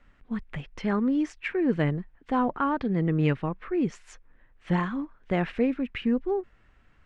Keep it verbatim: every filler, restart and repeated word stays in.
What they tell me is true, then. Thou art an enemy of our priests. Thou, their favorite pupil?